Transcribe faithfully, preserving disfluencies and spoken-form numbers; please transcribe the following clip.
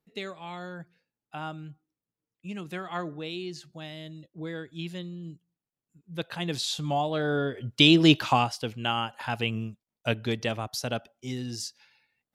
there are, um, you know, there are ways when where even the kind of smaller daily cost of not having a good DevOps setup is